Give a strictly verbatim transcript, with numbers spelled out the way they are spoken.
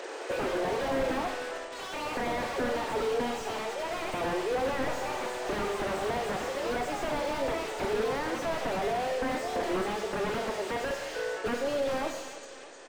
Alianza, Alianza,